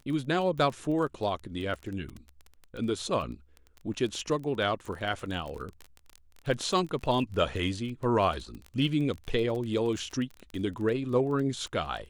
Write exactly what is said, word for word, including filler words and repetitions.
It was now about four o'clock in the afternoon, and the sun, which had struggled out for half an hour, had sunk upon the hazy horizon, leaving a pale yellow streak in the gray lowering sky.